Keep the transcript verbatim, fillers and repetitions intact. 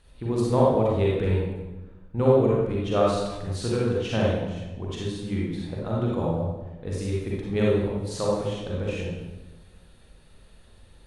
He was not what he had been, nor would it be just to consider the change which his views had undergone as the effect merely of selfish ambition.